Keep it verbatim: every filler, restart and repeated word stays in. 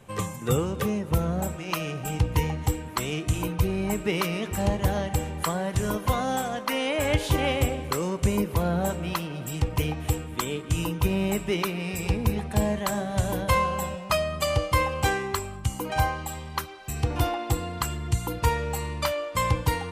लोबेवा मेहिते वेइंगे बेकरार फरवा देशे लोबेवा मेहिते वेइंगे बेकरार